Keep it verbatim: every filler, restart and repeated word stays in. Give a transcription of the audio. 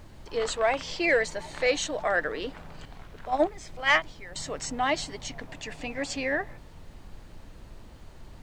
Is right here is the facial artery. The bone is flat here, so it's nice so that you can put your fingers here